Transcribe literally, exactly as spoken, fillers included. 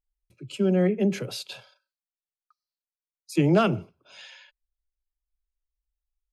Pecuniary interest? Seeing none.